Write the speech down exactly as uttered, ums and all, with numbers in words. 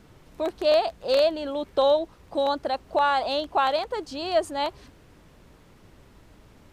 porque ele lutou contra, em quarenta dias, né,